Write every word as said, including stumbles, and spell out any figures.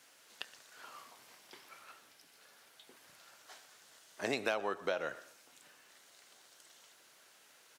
I think that worked better.